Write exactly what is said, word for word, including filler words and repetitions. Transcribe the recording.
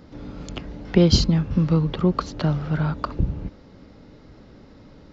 песня был друг стал враг